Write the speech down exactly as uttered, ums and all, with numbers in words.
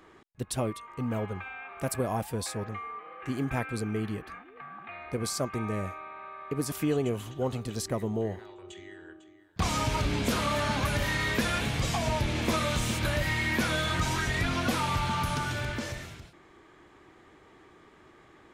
The Tote in Melbourne. That's where I first saw them. The impact was immediate. There was something there. It was a feeling of wanting to discover more.